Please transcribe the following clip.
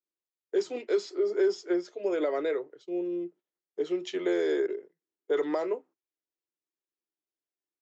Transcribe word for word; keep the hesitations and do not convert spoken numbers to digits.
Es un, es, es, es, es como del habanero, es un, es un chile hermano.